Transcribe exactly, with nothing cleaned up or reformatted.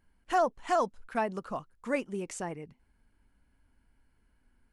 "Help! Help!" cried Lecoq, greatly excited.